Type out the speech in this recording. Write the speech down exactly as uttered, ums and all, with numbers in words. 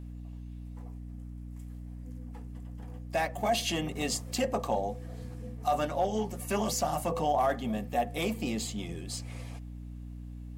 That question is typical of an old philosophical argument that atheists use.